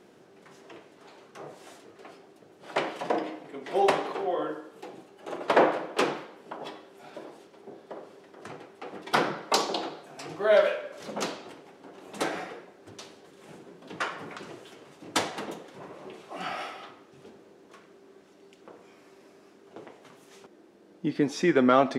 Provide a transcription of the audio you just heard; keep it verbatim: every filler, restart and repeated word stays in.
You can pull the cord. And grab it. You can see the mounting